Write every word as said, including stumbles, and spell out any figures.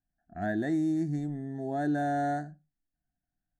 عليهم ولا